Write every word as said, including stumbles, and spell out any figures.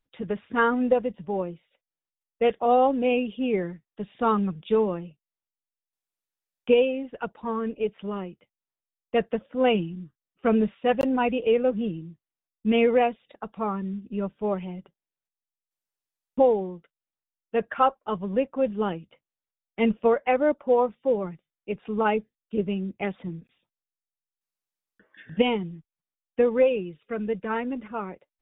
to the sound of its voice, that all may hear the song of joy. Gaze upon its light, that the flame from the seven mighty Elohim may rest upon your forehead. Hold the cup of liquid light, and forever pour forth its life-giving essence. Then the rays from the diamond heart